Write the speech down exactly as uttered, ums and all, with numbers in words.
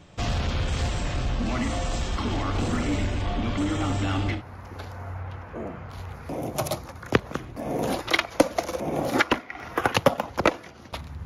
Warning. Core overheating. Nuclear meltdown.